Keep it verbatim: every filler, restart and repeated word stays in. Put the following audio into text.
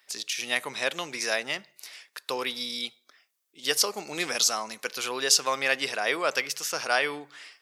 čiže nejakom hernom dizajne, ktorý je celkom univerzálny, pretože ľudia sa veľmi radi hrajú a takisto sa hrajú